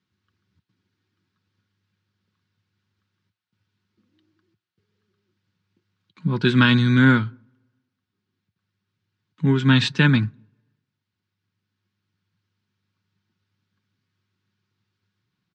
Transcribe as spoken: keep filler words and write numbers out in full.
Wat is mijn humeur? Hoe is mijn stemming?